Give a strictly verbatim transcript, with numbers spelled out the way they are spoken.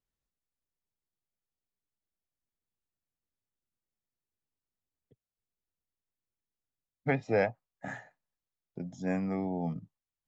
Pois é, tô dizendo.